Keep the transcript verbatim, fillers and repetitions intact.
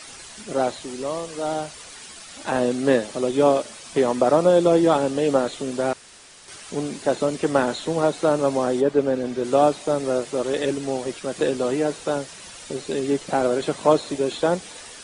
رسولان و ائمه، حالا یا پیامبران الهی یا ائمه معصومین، به اون کسانی که معصوم هستن و مؤید من عند الله هستن و دارای علم و حکمت الهی هستن، یک پرورش خاصی داشتن،